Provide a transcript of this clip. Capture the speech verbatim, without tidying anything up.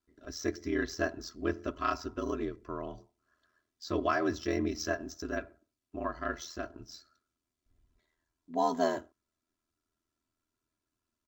a sixty-year sentence with the possibility of parole. So why was Jamie sentenced to that more harsh sentence? Well, the